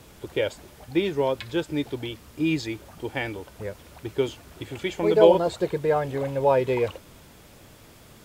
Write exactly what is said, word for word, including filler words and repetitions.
to cast. These rods just need to be easy to handle. Yeah. Because if you fish from we the boat... We don't want that sticking behind you in the way, do you?